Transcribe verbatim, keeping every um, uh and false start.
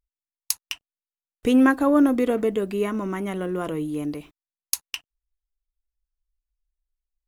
Piny makawuono biro bedo gi yamo manyalo lwaro yiende.